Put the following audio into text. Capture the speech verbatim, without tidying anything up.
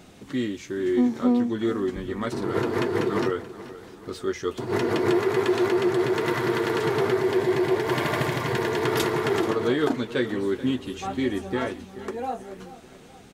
И еще и угу. отрегулирую ноги мастера тоже за свой счет. Продает, натягивают нити четыре пять.